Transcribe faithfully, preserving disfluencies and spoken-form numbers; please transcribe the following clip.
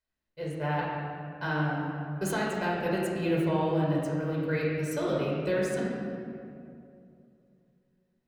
is that, um, besides the fact that it's beautiful and it's a really great facility, there's some